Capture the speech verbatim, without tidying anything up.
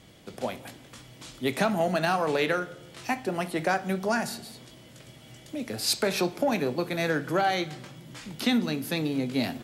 appointment. You come home an hour later, acting like you got new glasses. Make a special point of looking at her dried kindling thingy again.